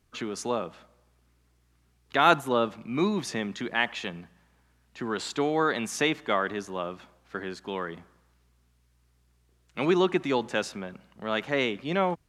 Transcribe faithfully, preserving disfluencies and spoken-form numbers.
virtuous love. God's love moves him to action to restore and safeguard his love for his glory. And we look at the Old Testament, we're like, hey, you know,